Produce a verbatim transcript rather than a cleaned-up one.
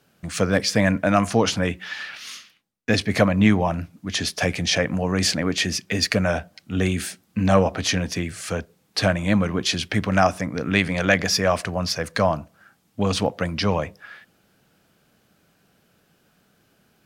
for the next thing. And, and unfortunately, there's become a new one, which has taken shape more recently, which is, is going to leave no opportunity for turning inward, which is people now think that leaving a legacy after once they've gone was what bring joy.